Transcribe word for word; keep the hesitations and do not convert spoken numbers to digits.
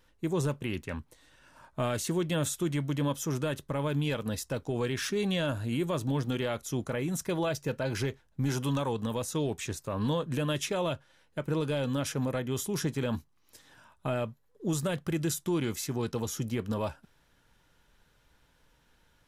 его запрете. Сегодня в студии будем обсуждать правомерность такого решения и возможную реакцию украинской власти, а также международного сообщества. Но для начала я предлагаю нашим радиослушателям узнать предысторию всего этого судебного